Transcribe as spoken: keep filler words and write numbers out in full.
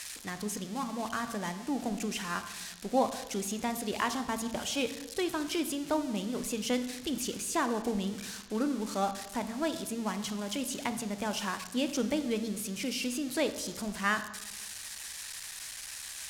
拿督斯里穆罕默阿泽兰入贡驻查。不过，主席丹斯里阿扎巴基表示，对方至今都没有现身，并且下落不明。无论如何，反贪会已经完成了这起案件的调查，也准备援引刑事失信罪提控他。